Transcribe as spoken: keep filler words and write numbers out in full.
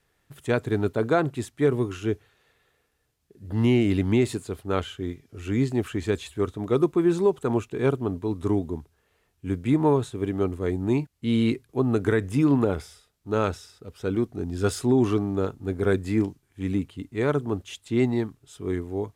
В театре на Таганке с первых же дней или месяцев нашей жизни в шестьдесят четвёртом году повезло, потому что Эрдман был другом любимого со времен войны, и он наградил нас, нас абсолютно незаслуженно наградил великий Эрдман чтением своего